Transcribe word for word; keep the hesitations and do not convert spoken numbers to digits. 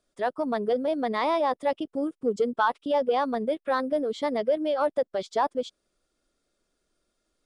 यात्रा को मंगलमय मनाया। यात्रा की पूर्व पूजन पाठ किया गया मंदिर प्रांगण उषा नगर में और तत्पश्चात विश्व